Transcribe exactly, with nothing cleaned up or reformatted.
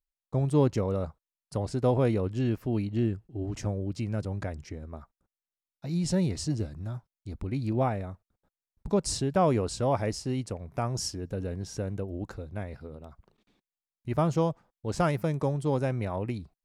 工作久了，总是都会有日复一日无穷无尽那种感觉嘛。啊，医生也是人啊，也不例外啊。不过迟到有时候还是一种当时的人生的无可奈何啦。比方说，我上一份工作在苗栗，